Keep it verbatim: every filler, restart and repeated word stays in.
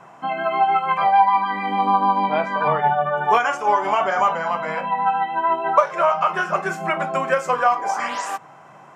That's the organ. Well, that's the organ. My bad, my bad, my bad. But you know, I'm just I'm just flipping through just so y'all can see.